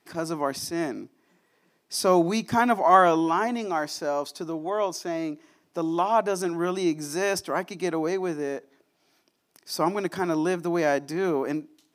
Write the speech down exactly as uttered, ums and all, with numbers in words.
because of our sin. So we kind of are aligning ourselves to the world, saying the law doesn't really exist, or I could get away with it, so I'm going to kind of live the way I do. And